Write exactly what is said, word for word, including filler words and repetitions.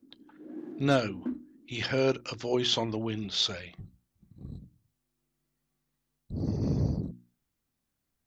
No, he heard a voice on the wind say.